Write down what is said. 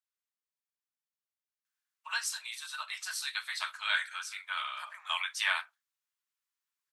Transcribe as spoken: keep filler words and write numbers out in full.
我认识你就知道，诶，这是一个非常可爱可亲的老人家。